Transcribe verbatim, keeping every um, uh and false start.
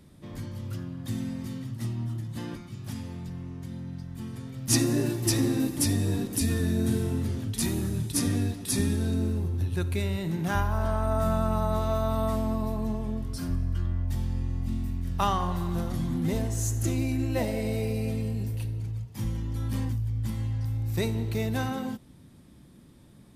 Looking out on the misty lake, thinking of